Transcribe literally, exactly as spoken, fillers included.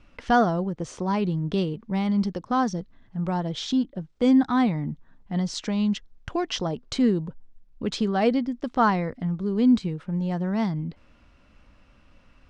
A fellow with a sliding gait ran into the closet and brought a sheet of thin iron and a strange torch-like tube, which he lighted at the fire and blew into from the other end.